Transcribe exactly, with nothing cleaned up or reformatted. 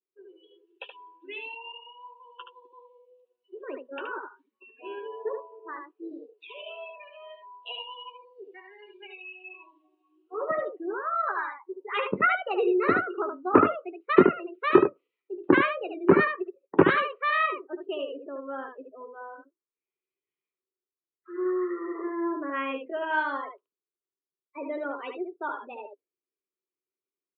Oh my god. So classy. Oh my god. I can't get enough of voice. I can't. I can't. I can't get enough. I can't. Okay, it's over. It's over. Oh my god. I don't know. I just thought that